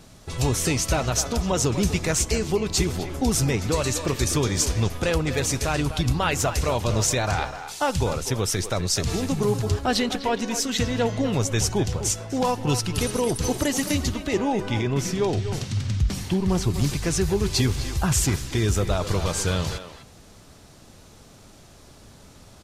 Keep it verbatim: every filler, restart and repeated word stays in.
Você está nas Turmas Olímpicas Evolutivo. Os melhores professores no pré-universitário que mais aprova no Ceará. Agora, se você está no segundo grupo, a gente pode lhe sugerir algumas desculpas. O óculos que quebrou, o presidente do Peru que renunciou. Turmas Olímpicas Evolutivo. A certeza da aprovação.